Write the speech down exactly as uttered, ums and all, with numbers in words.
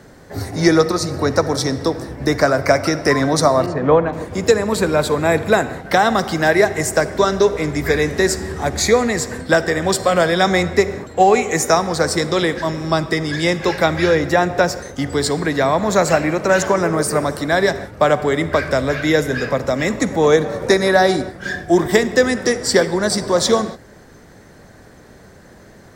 y el otro cincuenta por ciento de Calarcá que tenemos a Barcelona y tenemos en la zona del plan. Cada maquinaria está actuando en diferentes acciones, la tenemos paralelamente. Hoy estábamos haciéndole mantenimiento, cambio de llantas y pues hombre, ya vamos a salir otra vez con la nuestra maquinaria para poder impactar las vías del departamento y poder tener ahí urgentemente, si alguna situación